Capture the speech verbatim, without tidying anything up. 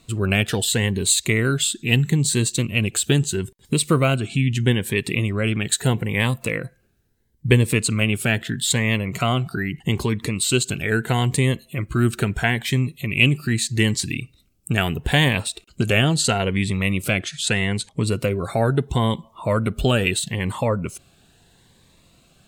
Where natural sand is scarce, inconsistent, and expensive, this provides a huge benefit to any ready-mix company out there. Benefits of manufactured sand and concrete include consistent air content, improved compaction, and increased density. Now in the past, the downside of using manufactured sands was that they were hard to pump, hard to place, and hard to